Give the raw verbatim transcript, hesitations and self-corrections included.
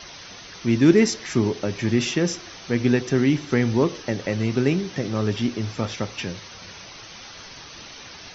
We do this through a judicious regulatory framework and enabling technology infrastructure.